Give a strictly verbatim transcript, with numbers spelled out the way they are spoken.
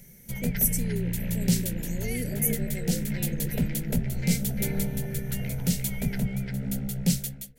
clips to from the Wiley, and some of them are really funny.